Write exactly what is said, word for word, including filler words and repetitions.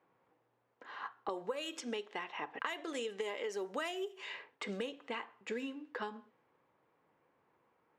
a way to make that happen. I believe there is a way to make that dream come